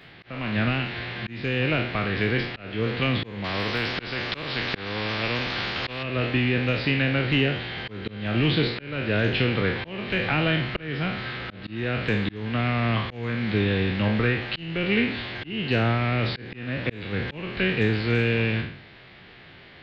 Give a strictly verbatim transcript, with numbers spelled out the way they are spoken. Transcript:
Esta mañana, dice él, al parecer estalló el transformador de este sector, se quedaron todas las viviendas sin energía. Pues doña Luz Estela ya ha hecho el reporte a la empresa. Allí atendió una joven de nombre Kimberly y ya se tiene el reporte. Es... Eh,